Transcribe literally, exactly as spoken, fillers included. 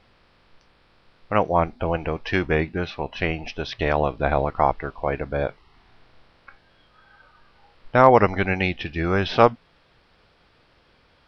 I don't want the window too big. This will change the scale of the helicopter quite a bit. Now what I'm going to need to do is sub